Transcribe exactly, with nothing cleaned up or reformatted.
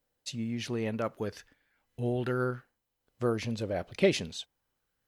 So you usually end up with older versions of applications.